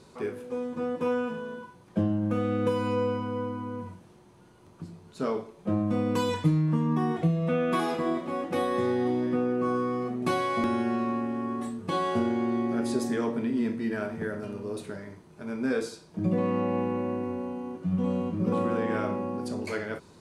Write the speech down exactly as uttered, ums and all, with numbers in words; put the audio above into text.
So that's just the open E and B down here, and then the low string, and then this is really um, it's almost like an F.